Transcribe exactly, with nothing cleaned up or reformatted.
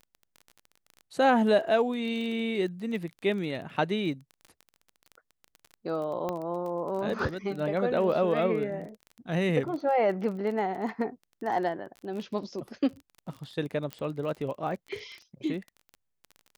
سهلة قوي. اديني في الكيمياء حديد. يوه. عيب يا بنت، ده انت جامد قوي كل قوي قوي. شوية انت اهي. كل شوية تجيب لنا. لا لا لا لا، انا مش مبسوطة. اخش لك انا بسؤال دلوقتي يوقعك. ماشي.